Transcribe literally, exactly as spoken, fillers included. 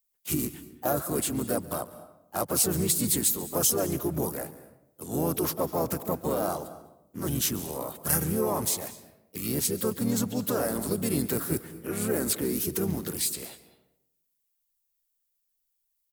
Хи, охоч ему до баб, а по совместительству посланнику Бога. Вот уж попал так попал. Но ничего, прорвемся, если только не заплутаем в лабиринтах женской хитромудрости.